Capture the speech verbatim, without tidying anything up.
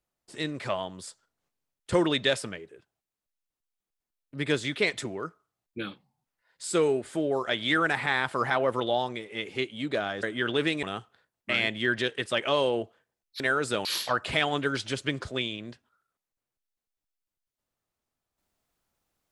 incomes totally decimated because you can't tour. No. So for a year and a half or however long it hit you guys, you're living in a, right. and you're just, it's like, oh, in Arizona, our calendar's just been cleaned.